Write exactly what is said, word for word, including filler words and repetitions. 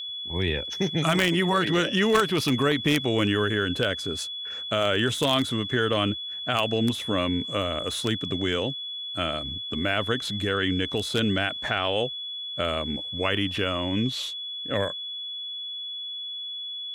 Oh yeah. I mean, you worked with you worked with some great people when you were here in Texas. Uh, your songs have appeared on albums from uh, Asleep at the Wheel, um, the Mavericks, Gary Nicholson, Matt Powell, um, Whitey Jones, or